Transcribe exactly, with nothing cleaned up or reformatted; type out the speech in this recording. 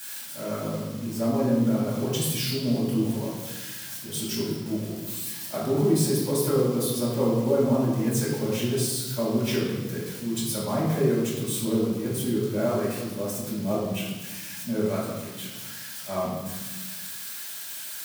i zamoljen da očisti šumu od duhova, jer su čuli buku. A duhovi se ispostavili da su zapravo dvoje mlade djece koje žive kao učiteljice. Učica majka je očito usvojila djecu i odgajala ih od vlastitim mladunčem. Nevjerojatna priča. Um,